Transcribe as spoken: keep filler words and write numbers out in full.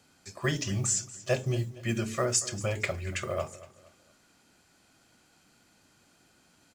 Greetings, let me be the first to welcome you to Earth.